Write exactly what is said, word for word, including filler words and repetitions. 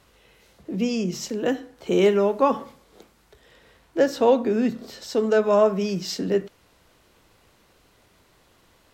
Visle telåga. Det så ut som det var visle